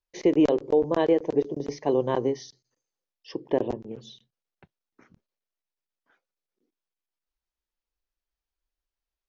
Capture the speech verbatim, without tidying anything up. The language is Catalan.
accedir al pou mare a través d'unes escalonades subterrànies.